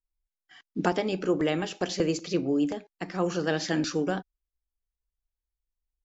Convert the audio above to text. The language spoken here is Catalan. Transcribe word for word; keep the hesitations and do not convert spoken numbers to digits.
Va tenir problemes per ser distribuïda a causa de la censura.